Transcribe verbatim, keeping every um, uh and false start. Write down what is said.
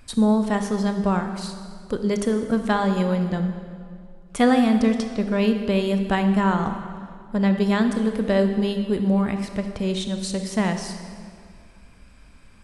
Small vessels and barks, but little of value in them, till I entered the great Bay of Bengal, when I began to look about me with more expectation of success.